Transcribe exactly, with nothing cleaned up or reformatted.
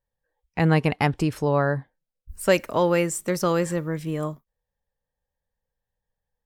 And like an empty floor. It's like always, there's always a reveal.